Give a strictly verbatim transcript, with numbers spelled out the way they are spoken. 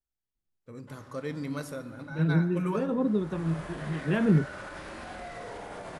طب انت هتقارني مثلا، انا انا كل بالنسبه واحد. له برضه، طب بنعمل